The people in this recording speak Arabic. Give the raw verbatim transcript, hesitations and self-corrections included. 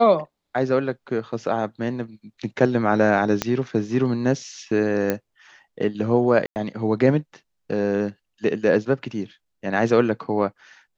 اه. عايز اقول لك خاص بما ان بنتكلم على على زيرو، فالزيرو من الناس آه، اللي هو يعني هو جامد آه، ل- لاسباب كتير. يعني عايز اقول لك هو